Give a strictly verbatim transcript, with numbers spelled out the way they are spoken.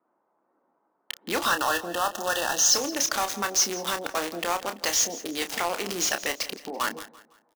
Johann Oldendorp wurde als Sohn des Kaufmanns Johann Oldendorp und dessen Ehefrau Elisabeth geboren.